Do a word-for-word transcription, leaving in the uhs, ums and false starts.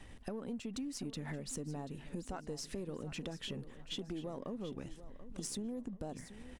"I will introduce you to her," said Mattie, who thought this fatal introduction should be well over with. "The sooner the better."